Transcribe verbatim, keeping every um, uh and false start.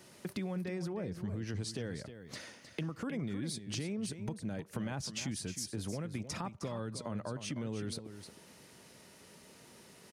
fifty-one days away from Hoosier Hysteria. In recruiting news, James Bouknight from Massachusetts is one of the top guards on Archie Miller's